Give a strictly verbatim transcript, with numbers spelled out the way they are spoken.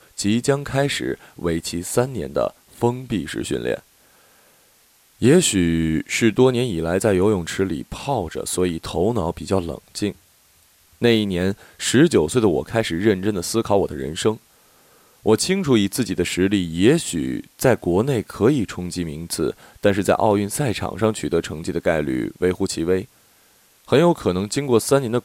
即将开始为期三年的封闭式训练。也许是多年以来在游泳池里泡着，所以头脑比较冷静。那一年，十九岁的我开始认真地思考我的人生。我清楚以自己的实力，也许在国内可以冲击名次，但是在奥运赛场上取得成绩的概率微乎其微。很有可能经过三年的